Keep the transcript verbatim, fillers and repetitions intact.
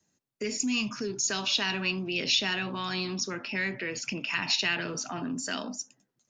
This may include self-shadowing via shadow volumes, where characters can cast shadows on themselves.